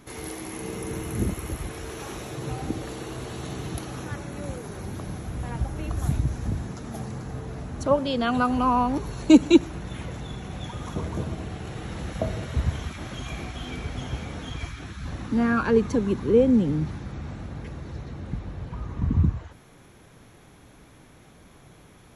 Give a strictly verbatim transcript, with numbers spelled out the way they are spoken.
โชคดีนะน้องๆNow a little bit raining.